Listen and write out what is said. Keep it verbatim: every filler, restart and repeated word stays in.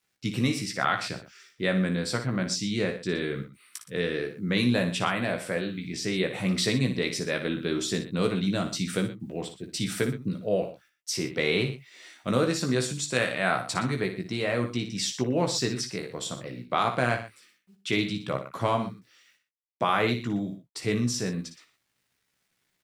de kinesiske aktier, jamen så kan man sige, at øh, mainland China er faldet. Vi kan se, at Hang Seng-indekset er vel blevet sendt noget, der ligner om ti til femten år tilbage. Og noget af det, som jeg synes, der er tankevækkende, det er jo det de store selskaber som Alibaba, J D punktum com, Baidu, Tencent,